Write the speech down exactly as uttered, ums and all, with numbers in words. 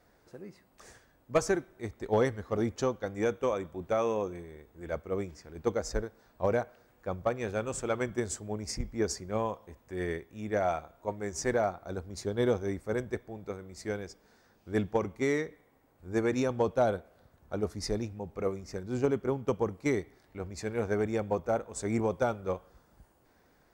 servicio. Va a ser, este, o es mejor dicho, candidato a diputado de, de la provincia. Le toca hacer ahora campaña ya no solamente en su municipio, sino este, ir a convencer a, a los misioneros de diferentes puntos de Misiones del por qué deberían votar al oficialismo provincial. Entonces yo le pregunto por qué los misioneros deberían votar o seguir votando